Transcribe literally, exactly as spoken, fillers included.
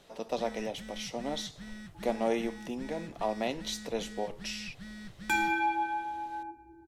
a totes aquelles persones que no hi obtinguen almenys tres vots.